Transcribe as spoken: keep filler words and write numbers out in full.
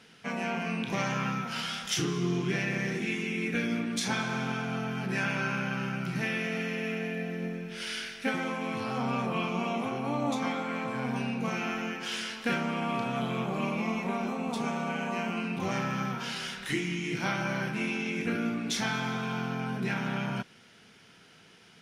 주의 이름 찬양해 영광 영광 귀한 이름 찬양